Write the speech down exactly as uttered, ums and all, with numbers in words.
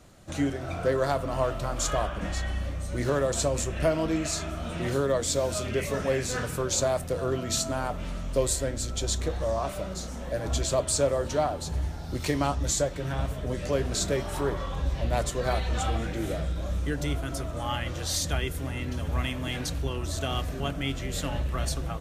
They were having a hard time stopping us. We hurt ourselves with penalties. We hurt ourselves in different ways in the first half, the early snap, those things that just killed our offense, and it just upset our drives. We came out in the second half, and we played mistake-free, and that's what happens when you do that. Your defensive line just stifling, the running lanes closed up. What made you so impressed with how